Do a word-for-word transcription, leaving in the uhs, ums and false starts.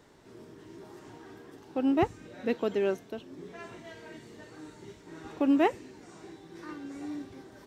কোনবে Beko দিরস্তর কোনবে